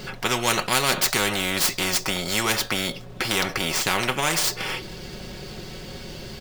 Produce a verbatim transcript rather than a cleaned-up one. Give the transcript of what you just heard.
But the one I like to go and use is the U S B P M P sound device.